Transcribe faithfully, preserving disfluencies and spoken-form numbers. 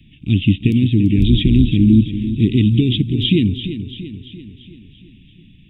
al sistema de seguridad social en salud eh, el doce por ciento.